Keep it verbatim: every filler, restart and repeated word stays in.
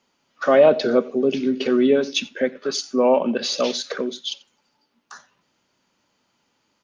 Prior to her political career, she practiced law on the South Coast.